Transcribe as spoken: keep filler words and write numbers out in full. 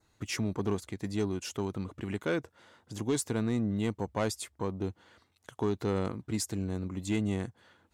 почему подростки это делают, что в этом их привлекает. С другой стороны, не попасть под какое-то пристальное наблюдение